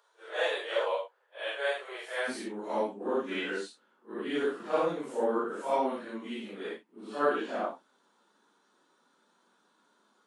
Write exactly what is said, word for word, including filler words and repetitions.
The men in yellow, and men who he fancied were called ward leaders, were either propelling him forward or following him obediently. It was hard to tell.